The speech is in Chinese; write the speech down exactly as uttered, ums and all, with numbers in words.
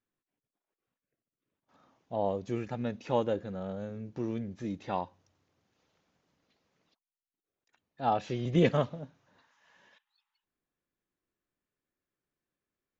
哦，就是他们挑的可能不如你自己挑啊，是一定。